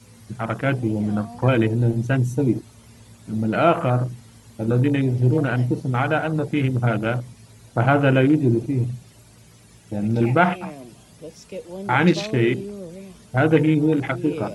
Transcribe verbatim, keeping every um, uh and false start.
من حركاته ومن أقواله إنه إنسان سوي. أما الآخر الذين يظهرون أنفسهم على أن فيهم هذا، فهذا لا يوجد فيه، لأن البحث عن الشيء هذه هي الحقيقة.